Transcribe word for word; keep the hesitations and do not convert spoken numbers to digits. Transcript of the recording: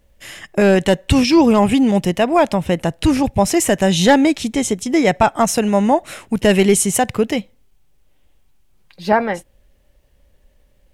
Euh, t'as toujours eu envie de monter ta boîte, en fait. T'as toujours pensé, ça t'a jamais quitté cette idée. Il n'y a pas un seul moment où t'avais laissé ça de côté. Jamais.